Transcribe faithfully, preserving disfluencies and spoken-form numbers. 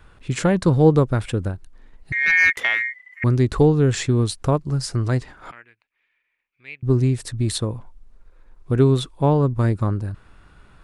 She tried to hold up after that. When they told her she was thoughtless and light-hearted, made believe to be so. But it was all a bygone then.